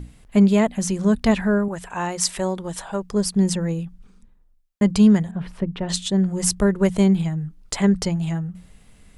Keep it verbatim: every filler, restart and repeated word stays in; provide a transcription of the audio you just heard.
And yet, as he looked at her with eyes filled with hopeless misery, a demon of suggestion whispered within him, tempting him.